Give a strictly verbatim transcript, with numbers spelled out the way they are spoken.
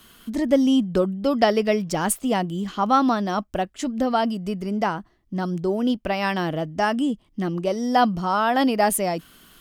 ಸಮುದ್ರದಲ್ಲಿ ದೊಡ್ದೊಡ್ ಅಲೆಗಳ್ ಜಾಸ್ತಿಯಾಗಿ ಹವಾಮಾನ ಪ್ರಕ್ಷುಬ್ಧವಾಗ್ ಇದ್ದಿದ್ರಿಂದ ನಮ್ ದೋಣಿ ಪ್ರಯಾಣ ರದ್ದಾಗಿ ನಮ್ಗೆಲ್ಲ ಭಾಳ ನಿರಾಸೆ ಆಯ್ತು.